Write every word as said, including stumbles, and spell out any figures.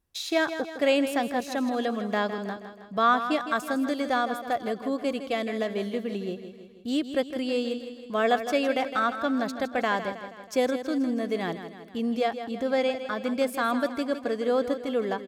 റഷ്യ-ഉക്രൈൻ സംഘർഷം മൂലമുണ്ടാകുന്ന ബാഹ്യ അസന്തുലിതാവസ്ഥ ലഘൂകരിക്കാനുള്ള വെല്ലുവിളിയെ ഈ പ്രക്രിയയിൽ വളർച്ചയുടെ ആക്കം നഷ്ടപ്പെടാതെ ചെറുത്തുനിന്നതിനാൽ ഇന്ത്യ ഇതുവരെ അതിന്റെ സാമ്പത്തിക പ്രതിരോധത്തിലുള്ള